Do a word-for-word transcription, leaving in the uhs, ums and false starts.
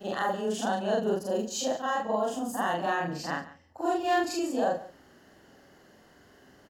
این علی و شانیا دوتایی چقدر باهاشون سرگرم میشن. کلی هم چیز یاد